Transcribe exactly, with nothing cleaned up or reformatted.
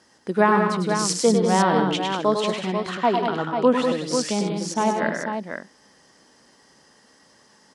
The ground seemed to spin round, and she closed her hand tight on a bush that was standing beside her.